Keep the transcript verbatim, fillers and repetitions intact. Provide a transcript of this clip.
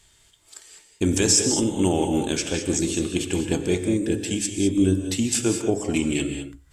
Im Westen und Norden erstrecken sich in Richtung der Becken der Tiefebene tiefe Bruchlinien.